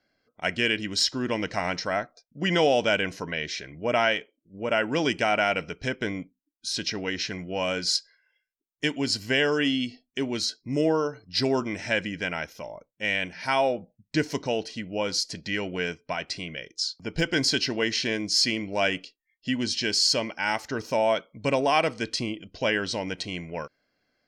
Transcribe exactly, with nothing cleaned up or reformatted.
I get it, he was screwed on the contract. We know all that information. What I what I really got out of the Pippen situation was it was very, it was more Jordan heavy than I thought, and how difficult he was to deal with by teammates. The Pippen situation seemed like he was just some afterthought, but a lot of the team players on the team were.